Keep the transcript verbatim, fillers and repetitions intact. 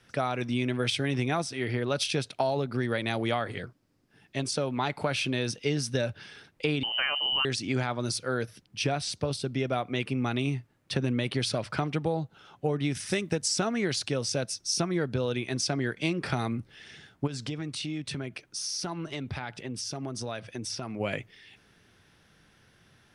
God or the universe or anything else that you're here. Let's just all agree right now we are here. And so my question is, is the eighty years that you have on this earth just supposed to be about making money to then make yourself comfortable? Or do you think that some of your skill sets, some of your ability, and some of your income was given to you to make some impact in someone's life in some way?